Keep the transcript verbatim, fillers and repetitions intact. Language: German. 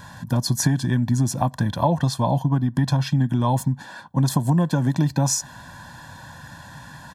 Dazu zählte eben dieses Update auch. Das war auch über die Beta-Schiene gelaufen. Und es verwundert ja wirklich, dass